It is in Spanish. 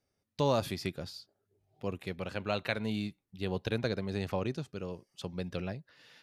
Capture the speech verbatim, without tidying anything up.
todas físicas. Porque, por ejemplo, al Carney llevo treinta, que también es de mis favoritos, pero son veinte online.